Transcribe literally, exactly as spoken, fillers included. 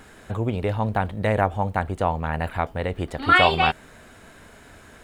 คุณผู้หญิงได้ห้องตามได้รับห้องตามที่จองมานะครับไม่ได้ผิดจากที่จองมา